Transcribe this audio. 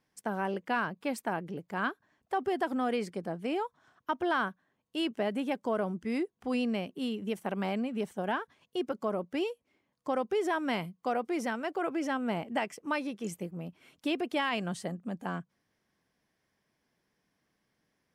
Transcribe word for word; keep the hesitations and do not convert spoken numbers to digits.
στα γαλλικά και στα αγγλικά, τα οποία τα γνωρίζει και τα δύο, απλά είπε αντί για κορομπού, που είναι η διεφθαρμένη, διαφθορά, είπε κοροπή, κοροπίζαμε, κοροπίζαμε, κοροπίζαμε. Εντάξει, μαγική στιγμή. Και είπε και innocent μετά.